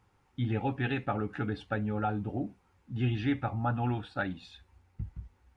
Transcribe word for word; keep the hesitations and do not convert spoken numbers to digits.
Il est repéré par le club espagnol Aldro, dirigé par Manolo Saiz.